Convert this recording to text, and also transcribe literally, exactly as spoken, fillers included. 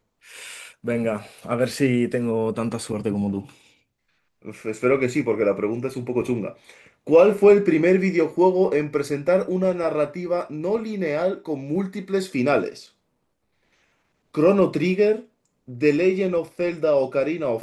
Venga, a ver si tengo tanta suerte como tú. Uf, espero que sí, porque la pregunta es un poco chunga. ¿Cuál fue el primer videojuego en presentar una narrativa no lineal con múltiples finales? ¿Chrono Trigger, The Legend of Zelda Ocarina of